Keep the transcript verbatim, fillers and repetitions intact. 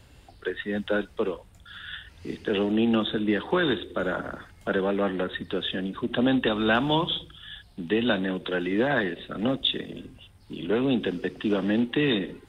presidenta del P R O, este, reunirnos el día jueves para, para evaluar la situación. Y justamente hablamos de la neutralidad esa noche. Y, y luego, intempestivamente,